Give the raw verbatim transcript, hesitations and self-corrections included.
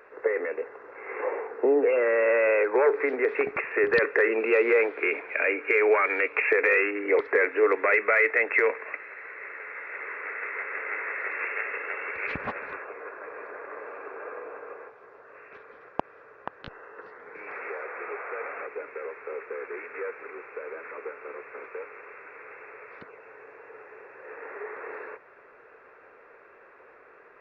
Family. Uh, Golf India six, Delta India Yankee, I K one X-ray, Hotel Zulu, bye-bye, thank you.